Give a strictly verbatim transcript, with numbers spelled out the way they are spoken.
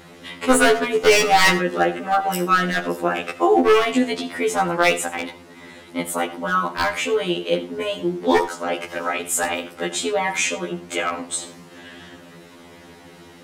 Because like everything I would like normally line up of like, oh, well I do the decrease on the right side. And it's like, well, actually it may look like the right side, but you actually don't.